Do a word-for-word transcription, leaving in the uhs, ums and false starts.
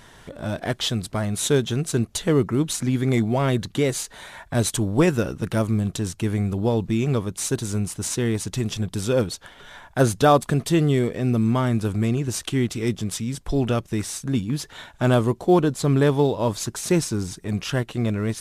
Uh, actions by insurgents and terror groups, leaving a wide guess as to whether the government is giving the well-being of its citizens the serious attention it deserves. As doubts continue in the minds of many, the security agencies pulled up their sleeves and have recorded some level of successes in tracking and arresting